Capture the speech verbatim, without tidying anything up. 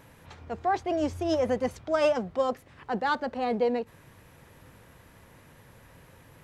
The first thing you see is a display of books about the pandemic.